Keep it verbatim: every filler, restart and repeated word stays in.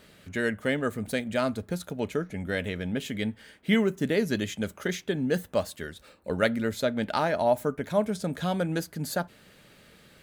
Jared Kramer from Saint John's Episcopal Church in Grand Haven, Michigan, here with today's edition of Christian Mythbusters, a regular segment I offer to counter some common misconceptions.